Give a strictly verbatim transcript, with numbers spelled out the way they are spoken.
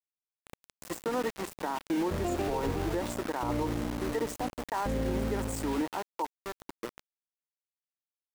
Si sono registrati molti suoni di diverso grado, interessanti casi di migrazione al